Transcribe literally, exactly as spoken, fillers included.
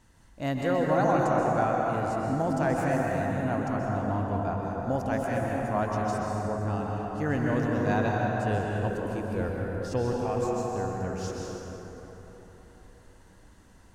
And Daryl, what I want to talk about is multifamily, and you and I were talking not long ago about multifamily projects that we work on here in northern Nevada to help them keep their solar costs, their, their